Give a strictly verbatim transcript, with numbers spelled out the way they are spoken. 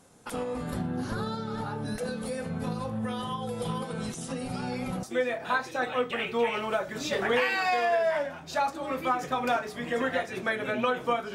Minute, hashtag open the door and all that good shit. We're in the building. Shouts to all the fans coming out this weekend. We'll get to this main event. No further